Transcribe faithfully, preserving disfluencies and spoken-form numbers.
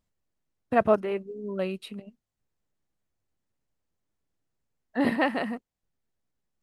Pra poder vir o leite, né?